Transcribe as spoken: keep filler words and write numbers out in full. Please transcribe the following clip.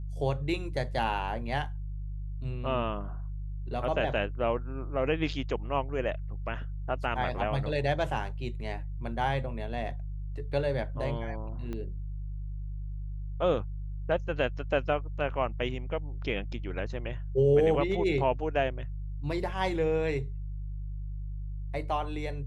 โคดดิ้งจ๋าๆอย่างเงี้ยอืมอ่าแล้วก็แต่แบบแต่เราเราได้ดีกรีจบนอกด้วยแหละถูกปะถ้าตามใช่หลักครับมันก็แล้วเนาะเลยได้ภาษาอังกฤษไงมันได้ตรงเนี้ยแหละก็เลยแบบอ๋อได้ง่ายกว่าคนอื่นเออแล้วแต่แต่แต่แต่แต่แต่ก่อนไปฮิมก็เก่งอังกฤษอยู่แล้วใช่ไหมโอ้หมายถึงว่าพี่พูดพอพูดได้ไหมไม่ได้เลยไอตอนเรียน